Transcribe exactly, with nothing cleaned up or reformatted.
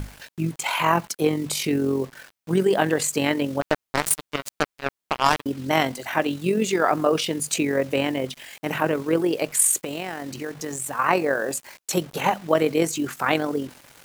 you tapped into really understanding what the messages from your body meant and how to use your emotions to your advantage and how to really expand your desires to get what it is you finally